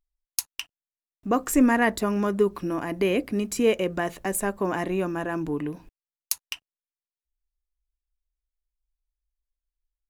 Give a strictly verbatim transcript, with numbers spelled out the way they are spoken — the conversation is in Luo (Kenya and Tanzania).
Boksi maratong modhukno adek nitie e bath asako ariyo marambulu.